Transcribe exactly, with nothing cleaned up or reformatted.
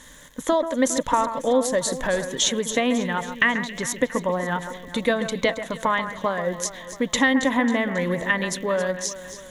The thought that Mister Parker also supposed that she was vain enough and despicable enough to go into debt for fine clothes returned to her memory with Annie's words.